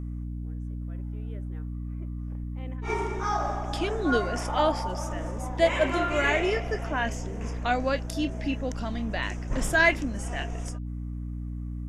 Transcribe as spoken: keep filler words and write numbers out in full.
I want to say quite a few years now. And Kim Lewis also says that the variety of the classes are what keep people coming back, aside from the status.